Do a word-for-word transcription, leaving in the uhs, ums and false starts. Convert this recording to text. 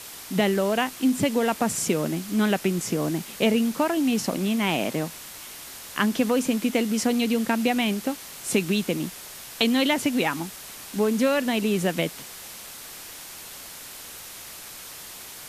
Da allora inseguo la passione, non la pensione, e rincorro i miei sogni in aereo. Anche voi sentite il bisogno di un cambiamento? Seguitemi e noi la seguiamo. Buongiorno Elisabeth.